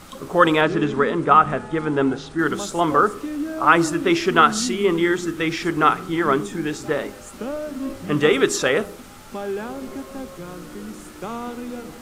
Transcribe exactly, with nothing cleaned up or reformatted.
According as it is written, God hath given them the spirit of slumber, eyes that they should not see, and ears that they should not hear unto this day. And David saith,